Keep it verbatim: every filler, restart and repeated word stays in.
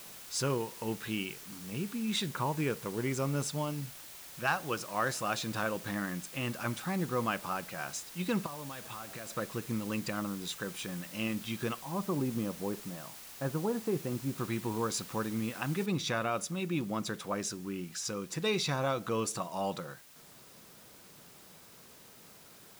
So, O P, maybe you should call the authorities on this one? That was r slash entitled parents, and I'm trying to grow my podcast. You can follow my podcast by clicking the link down in the description, and you can also leave me a voicemail. As a way to say thank you for people who are supporting me, I'm giving shoutouts maybe once or twice a week, so today's shoutout goes to Alder.